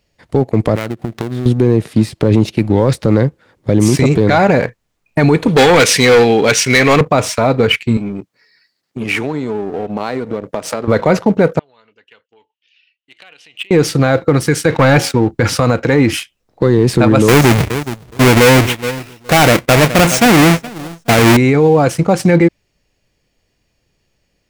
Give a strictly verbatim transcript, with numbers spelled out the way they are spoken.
Pô, comparado com todos os benefícios pra gente que gosta, né? Vale muito a Sim, pena. cara, é muito bom, assim, eu assinei no ano passado, acho que em, em junho ou maio do ano passado, vai quase completar um ano daqui a pouco. E, cara, eu senti isso na época, eu não sei se você conhece o Persona três. Conheço o Tava Reloaded. Reload. Cara, tava pra sair. Aí eu, assim que eu assinei o Game